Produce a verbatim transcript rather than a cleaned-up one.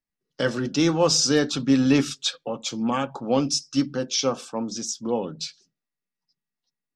Every day was there to be lived or to mark one's departure from this world.